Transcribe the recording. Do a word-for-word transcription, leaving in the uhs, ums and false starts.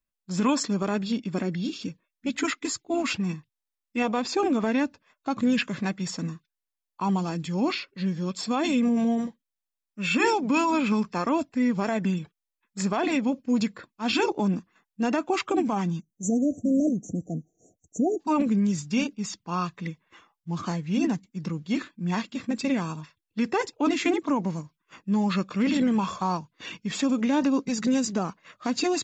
Взрослые воробьи и воробьихи — печушки скучные, и обо всем говорят, как в книжках написано. А молодежь живет своим умом. Жил-был желторотый воробей. Звали его Пудик, а жил он над окошком бани, за верхним наличником, в теплом гнезде из пакли, маховинок и других мягких материалов. Летать он еще не пробовал, но уже крыльями махал и все выглядывал из гнезда. Хотелось